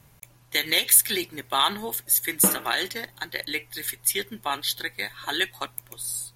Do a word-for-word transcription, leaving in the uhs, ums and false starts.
Der nächstgelegene Bahnhof ist Finsterwalde an der elektrifizierten Bahnstrecke Halle–Cottbus.